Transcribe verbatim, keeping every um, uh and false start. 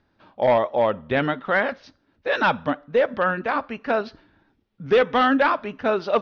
or or Democrats, they're not bur- they're burned out because they're burned out because of